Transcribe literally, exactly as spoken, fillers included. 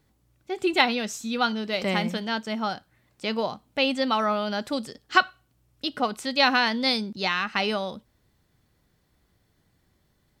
这听起来很有希望，对不对？残存到最后，结果被一只毛茸茸的兔子哈一口吃掉它的嫩芽，还有